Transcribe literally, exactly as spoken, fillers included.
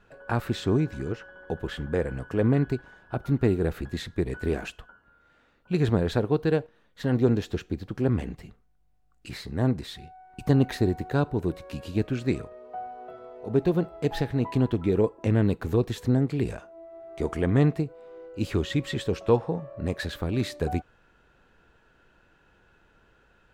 άφησε ο ίδιος, όπως συμπέρανε ο Κλεμέντι, από την περιγραφή της υπηρέτριάς του. Λίγες μέρες αργότερα συναντιόντες στο σπίτι του Κλεμέντι. Η συνάντηση ήταν εξαιρετικά αποδοτική και για τους δύο. Ο Μπετόβεν έψαχνε εκείνο τον καιρό έναν εκδότη στην Αγγλία και ο Κλεμέντι είχε ως ύψιστο στόχο να εξασφαλίσει τα δικαιώματα